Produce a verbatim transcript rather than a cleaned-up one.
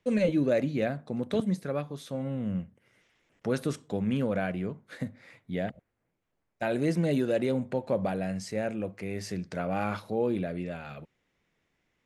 Eso me ayudaría, como todos mis trabajos son puestos con mi horario, ¿ya? Tal vez me ayudaría un poco a balancear lo que es el trabajo y la vida